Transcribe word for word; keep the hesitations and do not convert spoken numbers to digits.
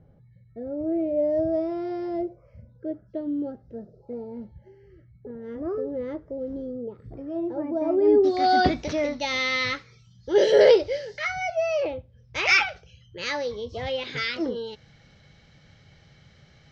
Ketemu pete, aku ngaku ninya. Awawi wujudnya. Awawi, awawi, mau ini joya hanya.